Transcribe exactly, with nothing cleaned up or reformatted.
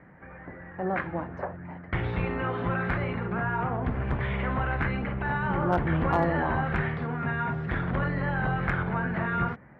I love what, Ed? She knows what I think about, and what I think about. You love me all along.